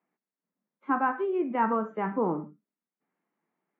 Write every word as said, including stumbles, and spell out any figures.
طبقه دوازدهم